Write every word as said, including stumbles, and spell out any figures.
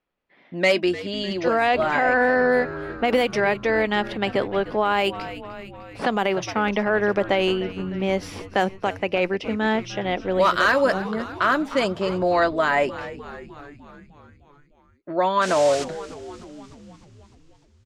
Maybe he drugged like, her. Maybe they drugged her enough to make it look like somebody was trying to hurt her, but they missed, the, like they gave her too much, and it really. Well, I would. I'm thinking more like Ronald